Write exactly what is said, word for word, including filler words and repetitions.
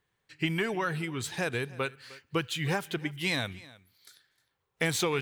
He knew where he was headed, but, but you have to begin. And so